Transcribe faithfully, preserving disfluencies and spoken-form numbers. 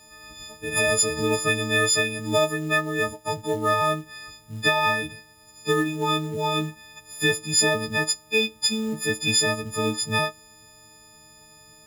fifty-seven, eighteen, fifty-seven,